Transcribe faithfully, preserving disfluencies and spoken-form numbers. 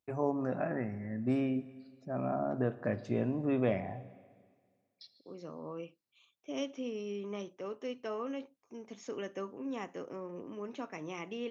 cái hôm nữa để đi cho nó được cả chuyến vui vẻ. Ôi giời ơi! Thế thì này tớ tôi tớ nói ừm, thật sự là tớ cũng nhà tớ, ờ, cũng muốn cho cả nhà đi